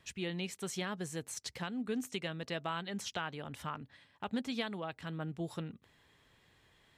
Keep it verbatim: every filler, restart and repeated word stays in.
Spiel nächstes Jahr besitzt, kann günstiger mit der Bahn ins Stadion fahren. Ab Mitte Januar kann man buchen.